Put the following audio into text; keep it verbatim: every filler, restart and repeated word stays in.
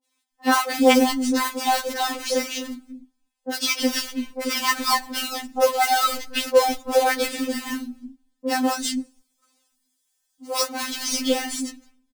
Now we're getting into some other conversation. But you can see, we have not known for what else people who are living with them. That much. What would you suggest?